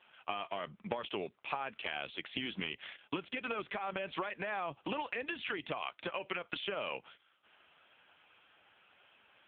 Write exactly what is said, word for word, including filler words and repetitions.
uh, or Barstool podcast, excuse me. Let's get to those comments right now. A little industry talk to open up the show.